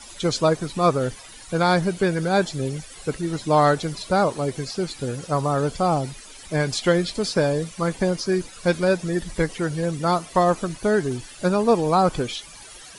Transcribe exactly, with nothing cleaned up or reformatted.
just like his mother, and I had been imagining that he was large and stout like his sister, Elmira Todd, and, strange to say, my fancy had led me to picture him not far from thirty and a little loutish.